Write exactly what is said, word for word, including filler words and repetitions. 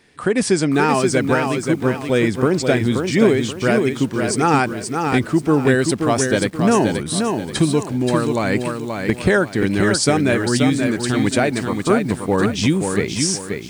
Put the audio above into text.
Criticism now is that Bradley Cooper plays Bernstein, who's Jewish. Bradley Cooper is not, and Cooper wears a prosthetic nose to look more like the character. And there are some that were using the term, which I'd never heard before, Jew face.